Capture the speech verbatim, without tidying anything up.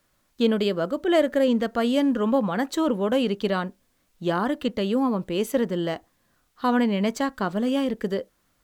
என்னுடைய வகுப்புல இருக்குற இந்தப் பையன் ரொம்ப மனச்சோர்வோட இருக்கிறான். யாருகிட்டயும் அவன் பேசுறது இல்ல. அவன நினைச்சா கவலையா இருக்குது.